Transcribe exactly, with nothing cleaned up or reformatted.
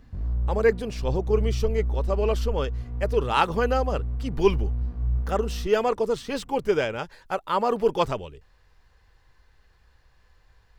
আমার একজন সহকর্মীর সঙ্গে কথা বলার সময় এত রাগ হয় না আমার, কি বলবো, কারণ সে আমার কথা শেষ করতে দেয় না আর আমার উপর কথা বলে।